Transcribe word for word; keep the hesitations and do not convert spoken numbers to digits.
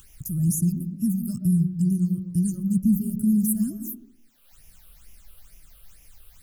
to racing? Have you got a, a little a little nippy vehicle yourself?